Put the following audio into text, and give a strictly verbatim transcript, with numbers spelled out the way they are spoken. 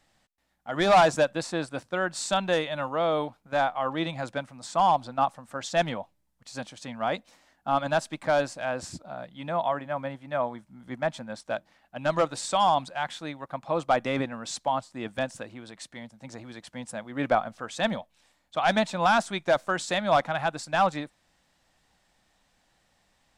I realize that this is the third Sunday in a row that our reading has been from the Psalms and not from First Samuel, which is interesting, right? Um, and that's because, as uh, you know, already know, many of you know, we've, we've mentioned this, that a number of the Psalms actually were composed by David in response to the events that he was experiencing, things that he was experiencing that we read about in First Samuel. So I mentioned last week that First Samuel, I kind of had this analogy.